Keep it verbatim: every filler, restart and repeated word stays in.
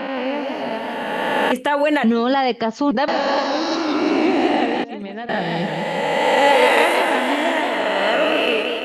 Está buena. No, la de Kazuna. Me da la